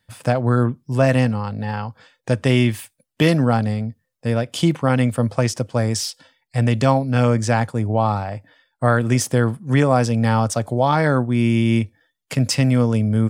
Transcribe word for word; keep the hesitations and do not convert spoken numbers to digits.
that we're let in on now, that they've been running. They like keep running from place to place and they don't know exactly why, or at least they're realizing now it's like, why are we continually moving?